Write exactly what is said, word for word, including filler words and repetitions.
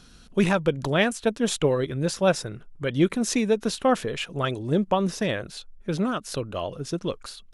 We have but glanced at their story in this lesson, but you can see that the starfish lying limp on the sands is not so dull as it looks.